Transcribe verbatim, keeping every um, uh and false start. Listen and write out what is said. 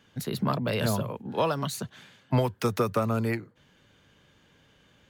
siis Marbellassa on olemassa. Mutta tota noin, niin